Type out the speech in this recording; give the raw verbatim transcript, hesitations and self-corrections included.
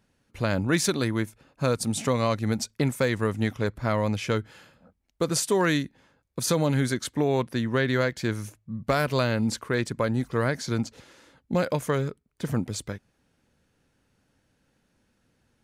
plan. Recently, we've heard some strong arguments in favour of nuclear power on the show, but the story of someone who's explored the radioactive badlands created by nuclear accidents might offer a different perspective.